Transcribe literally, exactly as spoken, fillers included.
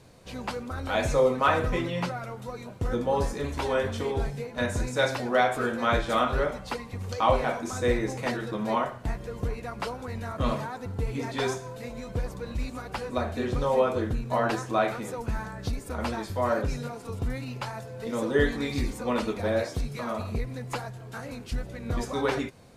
Alright, so in my opinion, the most influential and successful rapper in my genre, I would have to say is Kendrick Lamar. Um, he's just, like, there's no other artist like him. I mean, as far as, you know, lyrically, he's one of the best. Um, just the way he